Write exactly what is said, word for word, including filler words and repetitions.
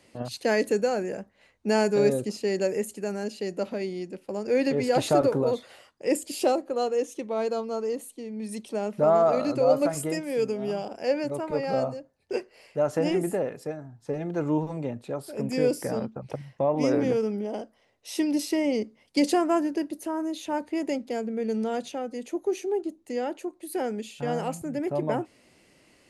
Ha, Şikayet eder ya. Nerede o eski evet. şeyler? Eskiden her şey daha iyiydi falan. Öyle bir Eski yaşta da o şarkılar. eski şarkılar, eski bayramlar, eski müzikler falan. Öyle Daha de daha olmak sen gençsin istemiyorum ya. ya. Evet Yok ama yok yani daha. Ya senin bir neyse de sen, senin bir de ruhun genç ya, sıkıntı yok yani. diyorsun. Tamam, tamam. Vallahi öyle. Bilmiyorum ya. Şimdi şey, geçen radyoda bir tane şarkıya denk geldim böyle Naçar diye. Çok hoşuma gitti ya. Çok güzelmiş. Yani Ha, aslında demek ki ben tamam.